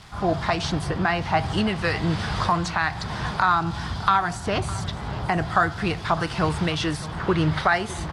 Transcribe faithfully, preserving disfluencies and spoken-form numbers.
For patients that may have had inadvertent contact um, are assessed and appropriate public health measures put in place.